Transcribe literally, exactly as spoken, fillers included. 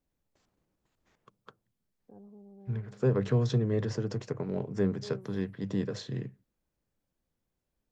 なるほどね。なんか例えば教授にメールするときとかも全部チャット ジーピーティー だし、